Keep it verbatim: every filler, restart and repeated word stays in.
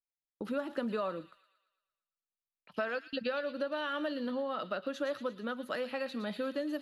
وفي واحد كان بيعرج. فالراجل اللي بيعرج ده بقى عمل إن هو بقى كل شوية يخبط دماغه في أي حاجة عشان مناخيره تنزف.